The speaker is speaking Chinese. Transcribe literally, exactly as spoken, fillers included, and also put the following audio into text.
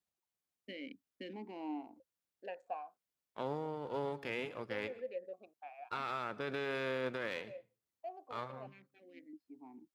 对的那个乐沙。哦 ，OK 这 OK。是连锁品牌啦。啊啊，对对对对对对。但是国庆的乐沙我也很喜欢。